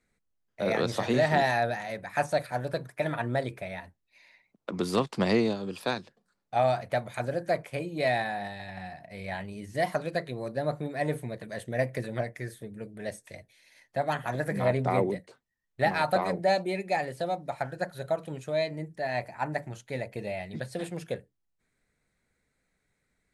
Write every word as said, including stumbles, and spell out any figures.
آه، يعني صحيح. شكلها حاسك حضرتك بتتكلم عن ملكة يعني. بالظبط، ما هي بالفعل. اه طب حضرتك هي، يعني ازاي حضرتك يبقى قدامك ميم الف وما تبقاش مركز ومركز في بلوك بلاست يعني؟ طبعا حضرتك مع غريب جدا. التعود. لا مع اعتقد التعود. ده بيرجع لسبب حضرتك ذكرته من شوية، ان انت عندك مشكلة كده يعني، بس مش مشكلة.